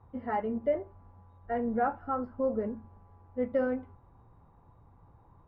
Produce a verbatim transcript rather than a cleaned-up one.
Harrington and Rough House Hogan returned.